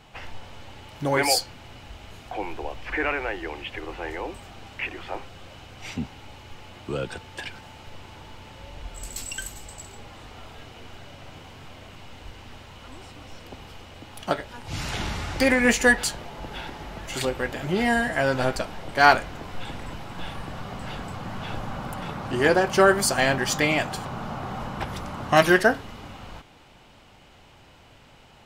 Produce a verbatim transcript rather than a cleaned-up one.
ノイズ。今度はつけられないようにしてくださいよ、キリオさん。分かってる。Okay. Theater district, which is like right down here, and then the hotel. Got it. You hear that, Jarvis? I understand. On to your turn.